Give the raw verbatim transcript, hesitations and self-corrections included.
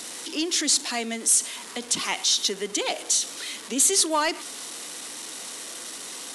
interest payments attached to the debt. This is why